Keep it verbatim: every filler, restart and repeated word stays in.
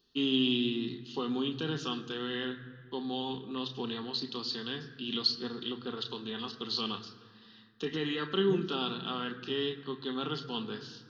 Y fue muy interesante ver cómo nos poníamos situaciones y los que, lo que respondían las personas. Te quería Ujú. preguntar, a ver qué, con qué me respondes.